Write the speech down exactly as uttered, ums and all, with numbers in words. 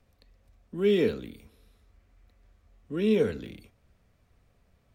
Really, really.